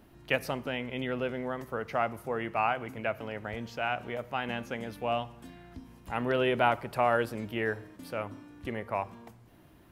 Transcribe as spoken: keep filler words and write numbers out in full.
get something in your living room for a try before you buy, we can definitely arrange that. We have financing as well. I'm really about guitars and gear, so give me a call.